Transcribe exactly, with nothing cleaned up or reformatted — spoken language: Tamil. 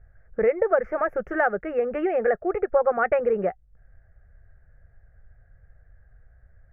ரெண்டு வருஷமா சுற்றுலாவுக்கு எங்கேயும் எங்களை கூட்டிட்டு போக மாட்டேங்கிறீங்க.